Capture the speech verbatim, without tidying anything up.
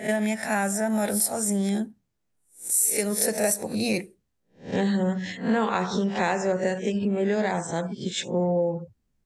na minha casa, morando sozinha, se eu não tivesse pouco dinheiro. Uhum. Não, aqui em casa eu até tenho que melhorar, sabe? Que, tipo,